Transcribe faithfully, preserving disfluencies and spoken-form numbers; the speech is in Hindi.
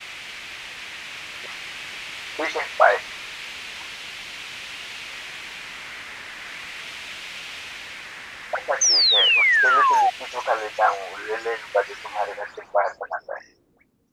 วิ่งไปअच्छा ठीक है, चलिए चलिए चीज़ों का लेता हूँ, ले ले बजे तुम्हारे घर से बाहर बनाता है।